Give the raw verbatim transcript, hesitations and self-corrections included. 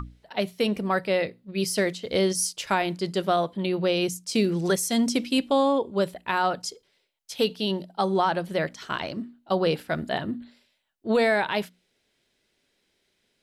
I think market research is trying to develop new ways to listen to people without taking a lot of their time away from them. Where I